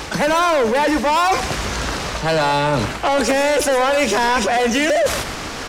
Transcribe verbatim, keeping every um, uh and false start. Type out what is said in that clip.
Hello, where are you from? Thailand. Okay, so what is and you?